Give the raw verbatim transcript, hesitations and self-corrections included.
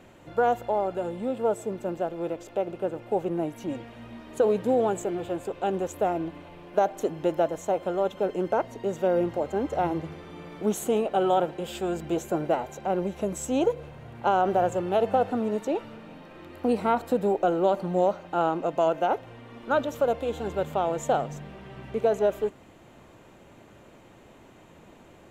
Breath are the usual symptoms that we would expect because of COVID nineteen. So we do want Saint Lucians to understand that tidbit, that the psychological impact is very important, and we're seeing a lot of issues based on that. And we concede um, that as a medical community, we have to do a lot more um, about that, not just for the patients, but for ourselves. Because if